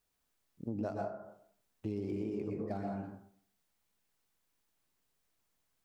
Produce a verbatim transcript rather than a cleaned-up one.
لا. ايه ايه اوجعني.